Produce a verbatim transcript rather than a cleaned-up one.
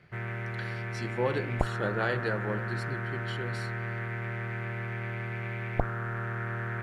Sie wurde im Verleih der Walt Disney Pictures